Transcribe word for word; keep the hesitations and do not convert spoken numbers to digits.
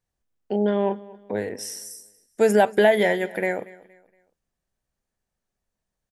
No, pues, pues la playa, yo creo.